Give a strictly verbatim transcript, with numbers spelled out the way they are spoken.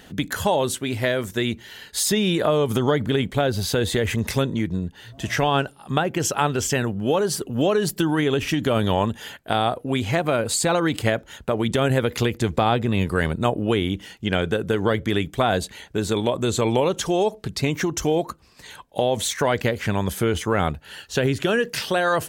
because we have the C E O of the Rugby League Players Association, Clint Newton, to try and make us understand what is what is the real issue going on. Uh, we have a salary cap, but we don't have a collective bargaining agreement. Not we, you know, the, the rugby league players. There's a lot. There's a lot of talk, potential talk, of strike action on the first round. So he's going to clarify